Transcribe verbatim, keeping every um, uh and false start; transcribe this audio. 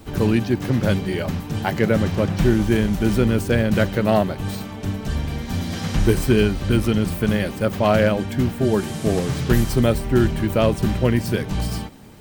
Collegiate Compendium, academic lectures in business and economics. This is Business Finance F I L two forty for spring semester two thousand twenty-six.